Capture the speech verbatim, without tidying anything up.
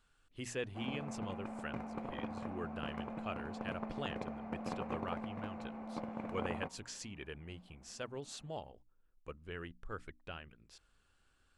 He said he and some other friends of his, who were diamond cutters, had a plant in the midst of the Rocky Mountains, where they had succeeded in making several small but very perfect diamonds.